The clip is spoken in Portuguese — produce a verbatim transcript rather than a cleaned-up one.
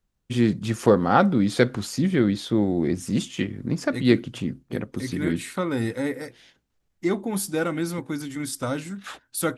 de, de formado? Isso é possível? Isso existe? Eu nem É sabia que, que, tinha, que era é que nem possível eu te isso. falei, é, é- eu considero a mesma coisa de um estágio, só